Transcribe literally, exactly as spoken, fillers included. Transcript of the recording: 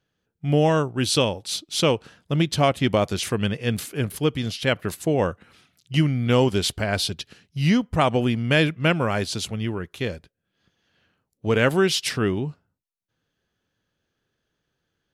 more results. So let me talk to you about this for a minute. In, in Philippians chapter four, you know this passage. You probably me- memorized this when you were a kid. Whatever is true,